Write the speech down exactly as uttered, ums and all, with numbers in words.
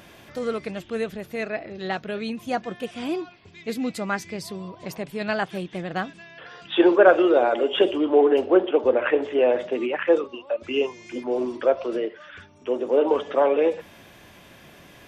todo lo que nos puede ofrecer la provincia, porque Jaén es mucho más que su excepcional aceite, ¿verdad? Sin lugar a duda, anoche tuvimos un encuentro con agencias de viaje donde también tuvimos un rato de donde poder mostrarles